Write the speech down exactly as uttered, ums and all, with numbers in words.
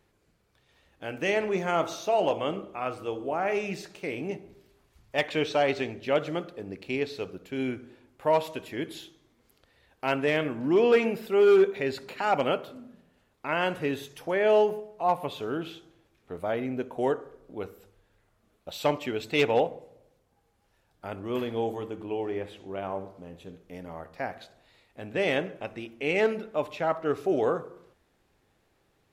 And then we have Solomon as the wise king, exercising judgment in the case of the two prostitutes, and then ruling through his cabinet and his twelve officers, providing the court with a sumptuous table, and ruling over the glorious realm mentioned in our text. And then, at the end of chapter four,